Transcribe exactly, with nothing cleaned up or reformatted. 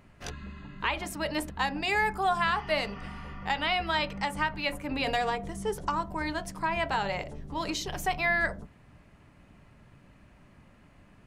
I just witnessed a miracle happen. And I am like as happy as can be. And they're like, this is awkward, let's cry about it. Well, you shouldn't have sent your